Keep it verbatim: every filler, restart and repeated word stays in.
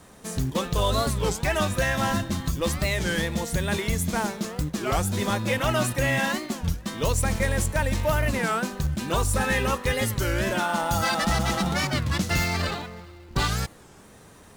Con todos los que nos deban, los tenemos en la lista. Lástima que no nos crean. Los Ángeles, California, no saben lo que les espera.